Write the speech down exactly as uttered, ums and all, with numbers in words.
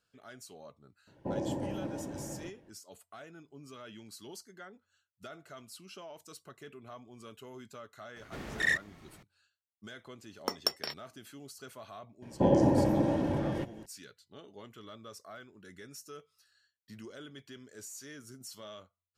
einzuordnen. Ein Spieler des S C ist auf einen unserer Jungs losgegangen, dann kamen Zuschauer auf das Parkett und haben unseren Torhüter Kai Hansen angegriffen. Mehr konnte ich auch nicht erkennen. Nach dem Führungstreffer haben unsere Jungs provoziert, ne? Räumte Landers ein und ergänzte, die Duelle mit dem S C sind zwar